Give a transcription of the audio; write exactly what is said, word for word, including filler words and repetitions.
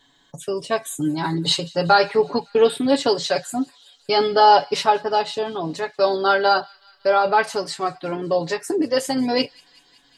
Atılacaksın yani bir şekilde. Belki hukuk bürosunda çalışacaksın. Yanında iş arkadaşların olacak ve onlarla beraber çalışmak durumunda olacaksın. Bir de senin